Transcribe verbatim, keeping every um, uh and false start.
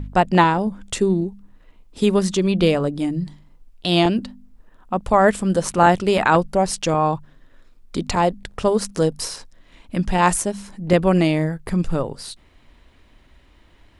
But now, too, he was Jimmie Dale again, and, apart from the slightly outthrust jaw, the tight closed lips, impassive, debonair, composed.